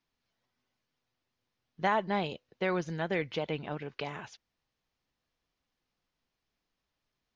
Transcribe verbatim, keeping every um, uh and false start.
That night, there was another jetting out of gas.